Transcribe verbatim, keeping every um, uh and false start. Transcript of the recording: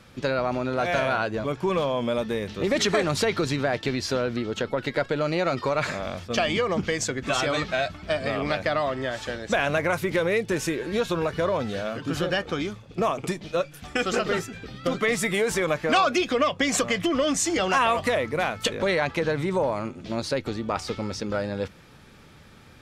Eravamo nell'alta eh, radio. Qualcuno me l'ha detto. Invece sì. Poi non sei così vecchio visto dal vivo, cioè qualche capello nero ancora. Ah, sono... Cioè io non penso che tu no, sia un, eh, eh, no, una beh. carogna. Cioè nel beh, senso... anagraficamente sì, io sono una carogna. Cosa sei... ho detto io? No, ti, no tu, stato... pensi, tu pensi che io sia una carogna? No, dico no, penso no. che tu non sia una ah, carogna. Ah, ok, grazie. Cioè, poi anche dal vivo non sei così basso come sembravi nelle